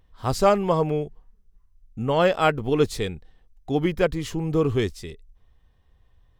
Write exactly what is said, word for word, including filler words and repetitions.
হাসান মাহমু নয় আট বলেছেন, কবিতাটি সুন্দর হয়েছে